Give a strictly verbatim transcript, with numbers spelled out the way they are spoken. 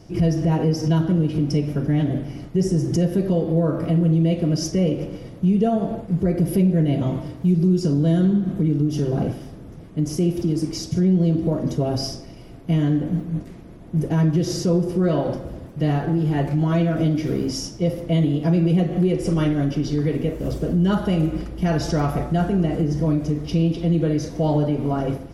because that is nothing we can take for granted. This is difficult work, and when you make a mistake, you don't break a fingernail, you lose a limb or you lose your life. And safety is extremely important to us. And I'm just so thrilled that we had minor injuries, if any. I mean, we had we had some minor injuries, you're going to get those, but nothing catastrophic, nothing that is going to change anybody's quality of life.